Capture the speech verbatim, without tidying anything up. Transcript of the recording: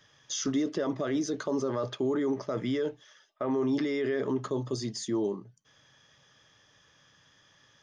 studierte am Pariser Konservatorium Klavier, Harmonielehre und Komposition.